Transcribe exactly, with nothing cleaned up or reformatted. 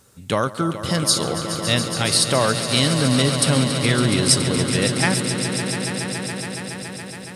darker pencil, and I start in the mid-tone areas a little bit. After